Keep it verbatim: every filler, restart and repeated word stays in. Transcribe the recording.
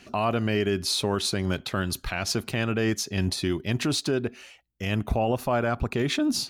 automated sourcing that turns passive candidates into interested and qualified applications?